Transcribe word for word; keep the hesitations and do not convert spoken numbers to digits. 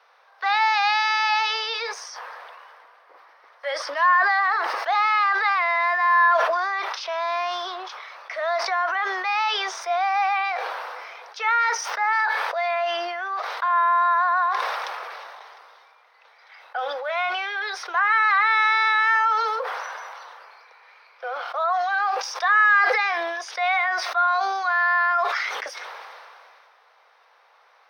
face. There's not a fan that I would change, 'cause you're amazing, just the way you are. And when you smile, the whole world stops and stares for a while, 'cause